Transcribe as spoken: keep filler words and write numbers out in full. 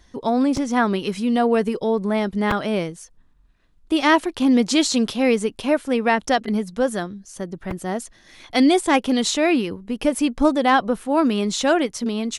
only to tell me if you know where the old lamp now is." "The African magician carries it carefully wrapped up in his bosom," said the princess, "and this I can assure you, because he pulled it out before me and showed it to me in